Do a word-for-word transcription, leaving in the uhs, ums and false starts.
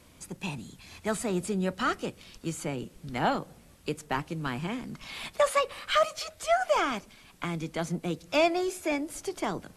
It's the penny. They'll say it's in your pocket. You say, no, it's back in my hand. They'll say, how did you do that? And it doesn't make any sense to tell them.